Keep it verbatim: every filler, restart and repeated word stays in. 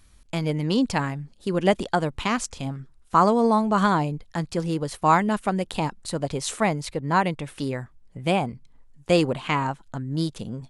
and in the meantime he would let the other past him follow along behind until he was far enough from the camp so that his friends could not interfere. Then they would have a meeting.